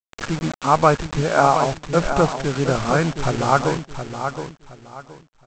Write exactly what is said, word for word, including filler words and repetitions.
arbeitete er auch öfters für Reedereien, Verlage und Verlage und Verlage und